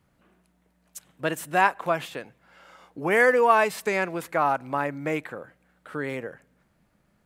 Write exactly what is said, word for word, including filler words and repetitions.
But it's that question. Where do I stand with God, my maker, creator?